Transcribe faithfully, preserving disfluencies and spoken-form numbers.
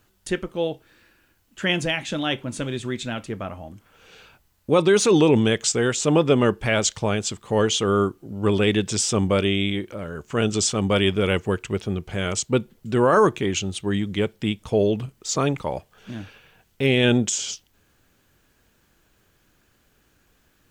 typical transaction like when somebody's reaching out to you about a home? Well, there's a little mix there. Some of them are past clients, of course, or related to somebody or friends of somebody that I've worked with in the past. But there are occasions where you get the cold sign call. Yeah. And